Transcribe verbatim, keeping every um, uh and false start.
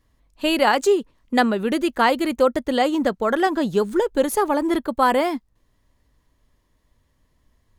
Hey Raji, நம்ம விடுதி காய்கறி தோட்டத்துல இந்த பொடலங்கா எவ்ளோ பெருசா வளர்ந்திருக்கு பாரேன்.